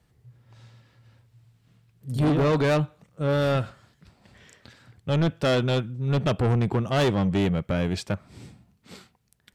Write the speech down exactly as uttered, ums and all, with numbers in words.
You go, girl. Öö, no nyt, tää, no, nyt mä puhun niin kuin aivan viime päivistä.